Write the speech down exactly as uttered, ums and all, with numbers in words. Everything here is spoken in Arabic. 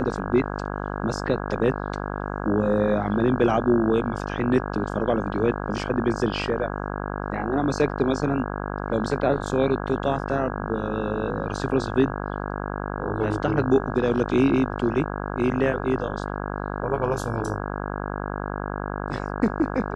في البيت ماسكه التابات وعمالين بيلعبوا، واما فاتحين النت بيتفرجوا على فيديوهات، مفيش حد بينزل الشارع. يعني انا مسكت مثلا، لو مسكت عيل صغير قلت له تعرف تلعب آه، رصيف رصيفين، والله هيفتح لك بقه كده يقول لك ايه ايه بتقول ايه؟ ايه اللعب ايه ده اصلا؟ والله الله سبحان الله.